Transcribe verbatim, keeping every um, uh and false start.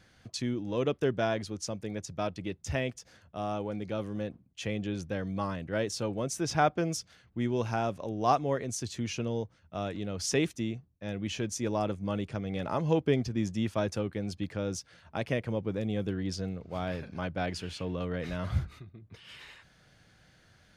to load up their bags with something that's about to get tanked uh, when the government changes their mind, right? So once this happens, we will have a lot more institutional, uh, you know, safety, and we should see a lot of money coming in. I'm hoping to these DeFi tokens because I can't come up with any other reason why my bags are so low right now.